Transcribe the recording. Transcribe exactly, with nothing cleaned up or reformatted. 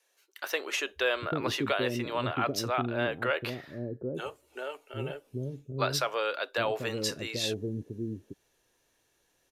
I think we should, um, think unless we you've got anything you want to add to that, uh, Greg? That, uh, Greg? No, no, no, no. no, no Let's have a, a delve, into, a these. delve into these